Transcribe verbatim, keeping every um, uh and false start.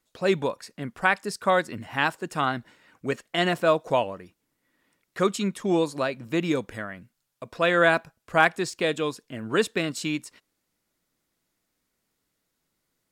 playbooks, and practice cards in half the time with N F L quality. Coaching tools like video pairing, a player app, practice schedules, and wristband sheets